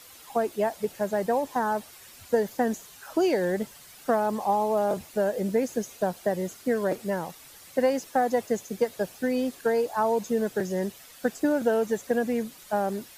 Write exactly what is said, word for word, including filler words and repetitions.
quite yet because I don't have the fence cleared from all of the invasive stuff that is here right now. Today's project is to get the three gray owl junipers in. For two of those, it's going to be um,